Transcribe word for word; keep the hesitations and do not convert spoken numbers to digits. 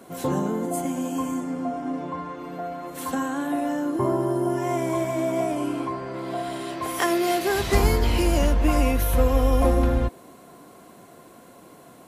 Floating far away, I've never been here before.